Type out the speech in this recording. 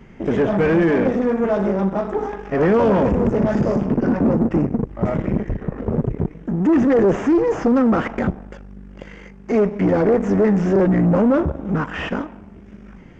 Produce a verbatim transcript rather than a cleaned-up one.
T'es perdu. Je vais vous la dire en patois. Eh bien, oh. Je vous ai raconté. Dix vezes sono marcat. E puis aveți vens un om marcha